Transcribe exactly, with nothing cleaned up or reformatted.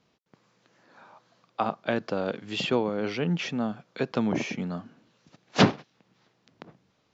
А эта веселая женщина – это мужчина.